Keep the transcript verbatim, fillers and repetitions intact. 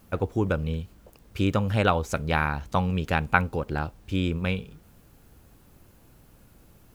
แล้วก็พูดแบบนี้พี่ต้องให้เราสัญญาต้องมีการตั้งกฎแล้วพี่ไม่